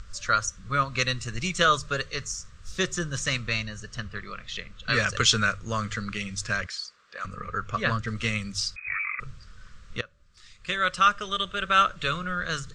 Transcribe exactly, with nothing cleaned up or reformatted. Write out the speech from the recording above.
trust. We won't get into the details, but it's fits in the same vein as the ten thirty-one exchange. I yeah, pushing that long-term gains tax down the road, or yeah. long-term gains. Yep. Okay, Rod, talk a little bit about donor as